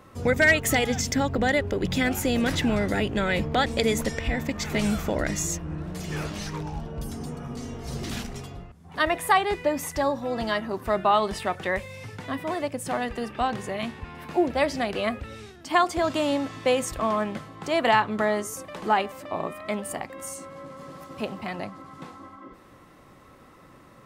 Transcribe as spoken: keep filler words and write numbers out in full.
We're very excited to talk about it, but we can't say much more right now. But it is the perfect thing for us. I'm excited, though still holding out hope for a bottle disruptor. Now, if only they could sort out those bugs, eh? Oh, there's an idea. Telltale game based on David Attenborough's Life of Insects. Patent pending.